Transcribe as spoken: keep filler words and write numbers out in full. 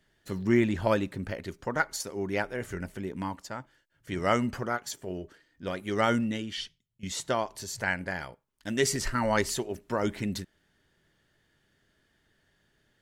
for really highly competitive products that are already out there. If you're an affiliate marketer, for your own products, for like your own niche, you start to stand out. And this is how I sort of broke into